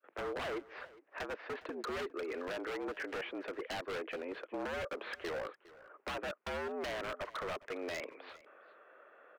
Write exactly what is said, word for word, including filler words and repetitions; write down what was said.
The whites have assisted greatly in rendering the traditions of the Aborigines more obscure by their own manner of corrupting names.